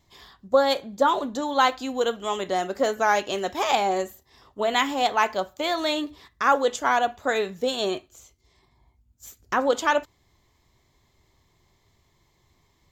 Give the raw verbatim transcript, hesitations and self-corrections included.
But don't do like you would have normally done, because like in the past, when I had like a feeling, I would try to prevent, I would try to